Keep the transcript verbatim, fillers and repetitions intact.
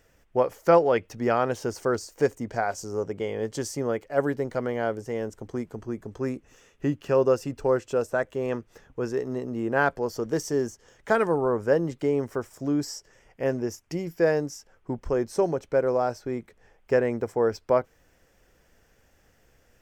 what felt like, to be honest, his first fifty passes of the game. It just seemed like everything coming out of his hands, complete, complete, complete. He killed us. He torched us. That game was in Indianapolis. So this is kind of a revenge game for Flus and this defense, who played so much better last week, getting DeForest Buckner.